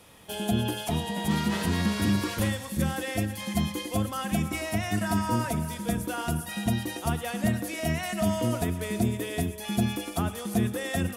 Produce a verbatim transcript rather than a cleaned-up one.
Te buscaré por mar y tierra, y si tú estás allá en el cielo, le pediré a Dios eterno